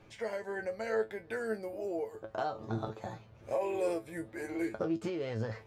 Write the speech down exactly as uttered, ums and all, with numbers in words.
driver in America during the war. Oh, okay. I love you, Billy. Love you too, Ezra.